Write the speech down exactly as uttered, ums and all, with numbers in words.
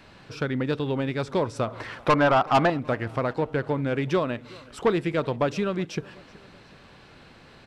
rimediato domenica scorsa. Tornerà Amenta che farà coppia con Rigione, squalificato Bacinovic